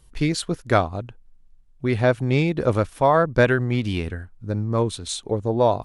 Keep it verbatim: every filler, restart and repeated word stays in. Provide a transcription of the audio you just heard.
peace with God, we have need of a far better mediator than Moses or the law.